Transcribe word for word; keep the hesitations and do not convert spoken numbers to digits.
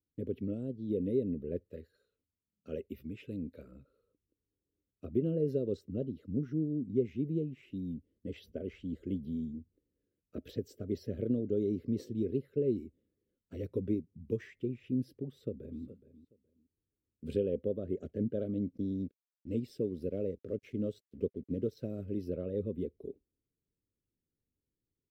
neboť mládí je nejen v letech, ale i v myšlenkách. A vynalézavost mladých mužů je živější než starších lidí a představy se hrnou do jejich myslí rychleji a jakoby božtějším způsobem. Vřelé povahy a temperamentní nejsou zralé pro činnost, dokud nedosáhly zralého věku.